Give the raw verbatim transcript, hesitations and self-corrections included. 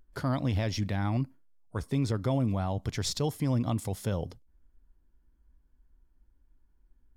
currently has you down, or things are going well, but you're still feeling unfulfilled.